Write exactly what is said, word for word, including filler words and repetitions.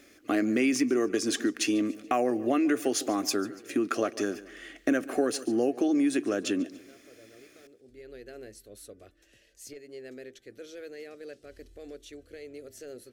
my amazing Bador Business Group team, our wonderful sponsor, Fueled Collective, and of course, local music legend. Sjedinjene Američke Države najavile paket pomoći Ukrajini od sedamsto